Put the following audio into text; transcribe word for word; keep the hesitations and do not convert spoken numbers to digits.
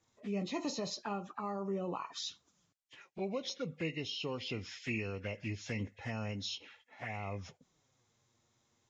the antithesis of our real lives. Well, what's the biggest source of fear that you think parents have